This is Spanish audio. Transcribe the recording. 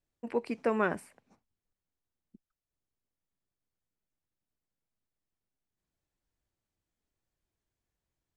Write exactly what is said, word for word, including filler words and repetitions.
Un poquito más.